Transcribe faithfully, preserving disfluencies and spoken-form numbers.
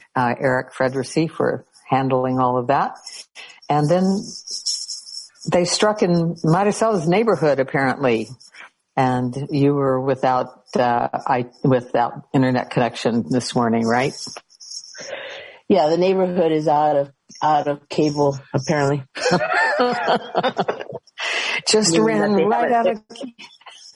uh, Eric Fredericy for handling all of that. And then they struck in Maricel's neighborhood, apparently, and you were without uh, I without internet connection this morning, right? Yeah, the neighborhood is out of out of cable, apparently. Just ran right out of